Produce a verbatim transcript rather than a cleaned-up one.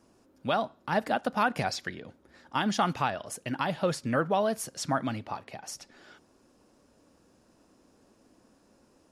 Well, I've got the podcast for you. I'm Sean Pyles, and I host NerdWallet's Smart Money Podcast.